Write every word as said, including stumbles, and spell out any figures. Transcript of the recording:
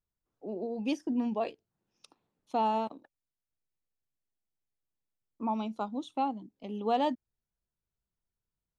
و وبيسكت بموبايل. ف ما هو ما ينفعهوش فعلًا، الولد